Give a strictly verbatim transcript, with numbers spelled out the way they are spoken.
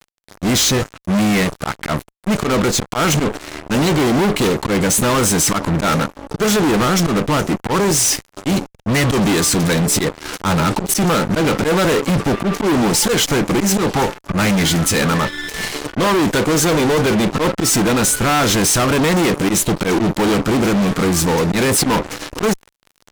više nije takav. Niko ne obraća pažnju na njegove muke koje ga snalaze svakog dana. Državi je važno da plati porez i ne dobije subvencije, a nakupcima da ga prevare i pokupuju mu sve što je proizveo po najnižim cenama. Novi takozvani moderni propisi danas traže savremenije pristupe u poljoprivrednoj proizvodnji. Recimo,